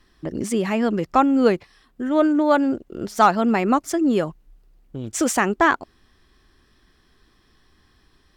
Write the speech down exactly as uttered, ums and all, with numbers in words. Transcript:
được những gì hay hơn về con người luôn luôn giỏi hơn máy móc rất nhiều. Ừ. Sự sáng tạo